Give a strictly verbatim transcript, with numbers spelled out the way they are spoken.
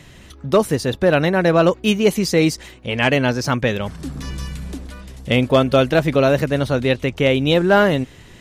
doce se esperan en Arévalo y dieciséis en Arenas de San Pedro. En cuanto al tráfico, la D G T nos advierte que hay niebla en